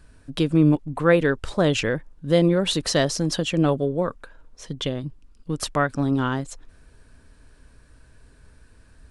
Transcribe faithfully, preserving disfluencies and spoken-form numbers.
give me greater pleasure than your success in such a noble work," said Jane, with sparkling eyes.